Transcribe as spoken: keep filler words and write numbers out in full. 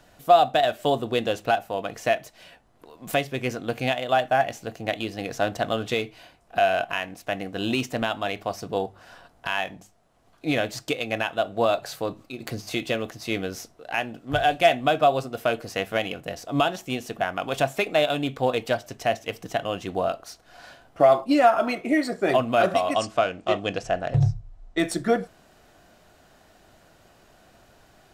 Far better for the Windows platform, except Facebook isn't looking at it like that. It's looking at using its own technology uh, and spending the least amount of money possible, and you know, just getting an app that works for general consumers. And again, mobile wasn't the focus here for any of this, minus the Instagram app, which I think they only ported just to test if the technology works. Probably, yeah. I mean, here's the thing: on mobile, on phone, it, on Windows ten, that is. It's a good.